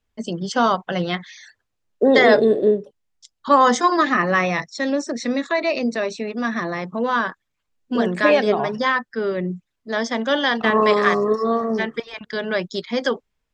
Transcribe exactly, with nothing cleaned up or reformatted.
ในสิ่งที่ชอบอะไรเงี้ยแต่อืมอืมอืมอืมพอช่วงมหาลัยอ่ะฉันรู้สึกฉันไม่ค่อยได้ enjoy ชีวิตมหาลัยเพราะว่าเหมืมันอนการเครียดเหรอเรียนมันยากเกินแล้วฉันก็ดัอ๋นไปอ่านอดันไปเรียนเกินหน่วยกิตให้จบ